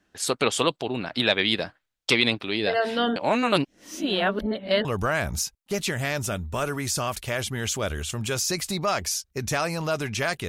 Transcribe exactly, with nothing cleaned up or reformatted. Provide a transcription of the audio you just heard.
so- pero solo por una, y la bebida, que viene incluida. Pero no, Oh, no, no. sí, a- es- Or brands. Get your hands on buttery soft cashmere sweaters from just sixty bucks, Italian leather jackets